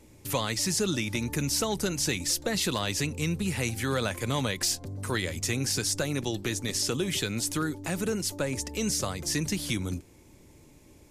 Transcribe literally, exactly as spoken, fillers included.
Vice is a leading consultancy specializing in behavioral economics, creating sustainable business solutions through evidence-based insights into human